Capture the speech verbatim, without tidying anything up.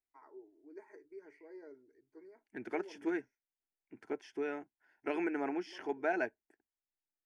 ولحق بيها شويه الدنيا. انتقالات هو الشتويه انتقالات الشتويه رغم ان مرموش خد مرموش بالك